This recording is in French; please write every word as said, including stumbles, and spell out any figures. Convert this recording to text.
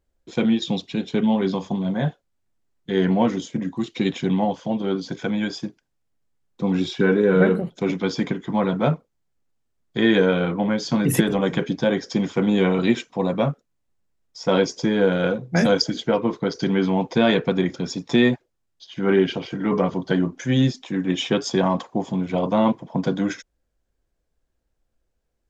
familles sont spirituellement les enfants de ma mère. Et moi, je suis du coup spirituellement enfant de, de cette famille aussi. Donc j'y suis allé, euh, D'accord. enfin j'ai passé quelques mois là-bas. Et euh, bon, même si on Et c'est était dans la capitale et que c'était une famille euh, riche pour là-bas, ça restait, euh, ça ouais, restait super pauvre, quoi. C'était une maison en terre, il n'y a pas d'électricité. Si tu veux aller chercher de l'eau, il faut que tu ailles au puits. Si tu les chiottes, c'est un trou au fond du jardin. Pour prendre ta douche,